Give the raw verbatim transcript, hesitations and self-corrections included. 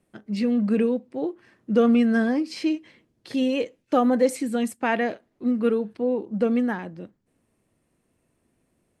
de um grupo dominante que toma decisões para um grupo dominado.